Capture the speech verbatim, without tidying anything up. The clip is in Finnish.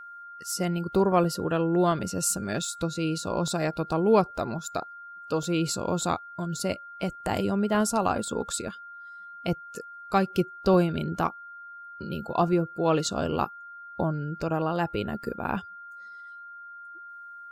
sen niin kuin turvallisuuden luomisessa myös tosi iso osa ja tota luottamusta tosi iso osa on se, että ei ole mitään salaisuuksia. Että kaikki toiminta niin kuin aviopuolisoilla on todella läpinäkyvää.